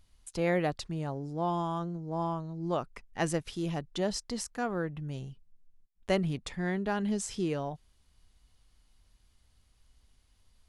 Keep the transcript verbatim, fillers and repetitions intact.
stared at me a long, long look, as if he had just discovered me. Then he turned on his heel